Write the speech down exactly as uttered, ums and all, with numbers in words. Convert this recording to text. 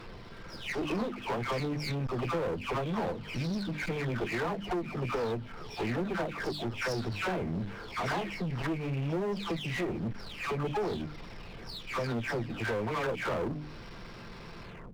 Going from the genes of the birds, but I'm not. You need to tell me that the output from the birds, or the end of that trip will stay the same. I'm actually bringing more footage in from the boys. So I'm going to take it to go, when I let go,